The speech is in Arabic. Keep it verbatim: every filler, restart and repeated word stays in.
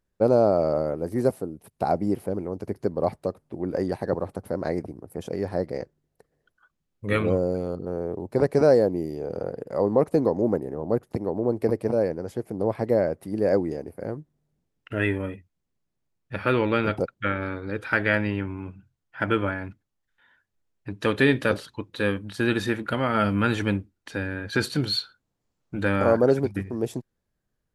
لا لذيذه في ال- في التعابير، فاهم؟ اللي هو انت تكتب براحتك، تقول اي حاجه براحتك، فاهم؟ عادي ما فيهاش اي حاجه يعني. و... جامد. وكده كده يعني، آه، او الماركتنج عموما يعني، هو الماركتنج عموما كده كده يعني، انا شايف ان هو حاجه تقيله قوي يعني، فاهم؟ ايوه ايوه. حلو والله انت انك آه، لقيت حاجة يعني م- حاببها يعني. انت قلت لي انت كنت بتدرس ايه في الجامعة؟ مانجمنت سيستمز ده؟ اه، مانجمنت انفورميشن